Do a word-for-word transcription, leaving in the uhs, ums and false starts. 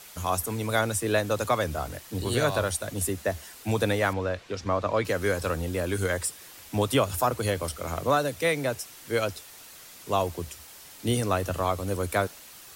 haastunut, niin mä käyn silleen tuota kaventaa ne niin vyötäröstä, niin sitten muuten ne jää mulle, jos mä otan oikean vyötärön, niin liian lyhyeksi. Mutta joo, farkkuihin ei koskaan rahaa. Mä laitan kengät, vyöt, laukut, niihin laitan raakon, ne voi käyttää